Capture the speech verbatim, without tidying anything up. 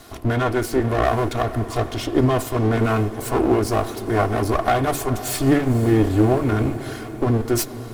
Männer deswegen, weil Amoktaten praktisch immer von Männern verursacht werden. Also einer von vielen Millionen und das